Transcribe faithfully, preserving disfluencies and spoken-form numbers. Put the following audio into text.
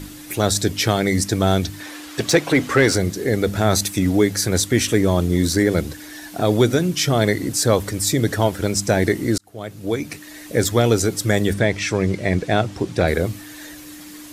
Flustered Chinese demand, particularly present in the past few weeks and especially on New Zealand. Uh, within China itself, consumer confidence data is quite weak, as well as its manufacturing and output data.